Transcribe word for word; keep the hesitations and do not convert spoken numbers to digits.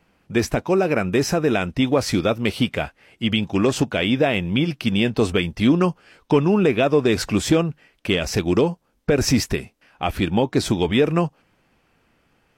Destacó la grandeza de la antigua ciudad mexica y vinculó su caída en mil quinientos veintiuno con un legado de exclusión que, aseguró, persiste. Afirmó que su gobierno